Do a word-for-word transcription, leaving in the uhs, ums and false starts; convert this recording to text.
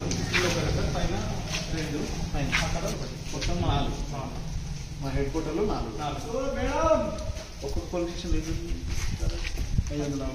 పైన రెండు పైన అక్కడ మొత్తం నాలుగు మా హెడ్ క్వార్టర్లో నాలుగు నాలుగు ఒక్కొక్క పోలీస్ స్టేషన్ ఐదు వందల